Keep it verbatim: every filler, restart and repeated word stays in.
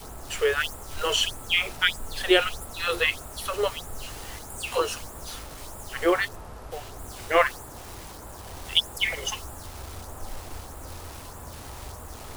su edad. No sé qué serían los sentidos de estos movimientos con sus mayores o menores.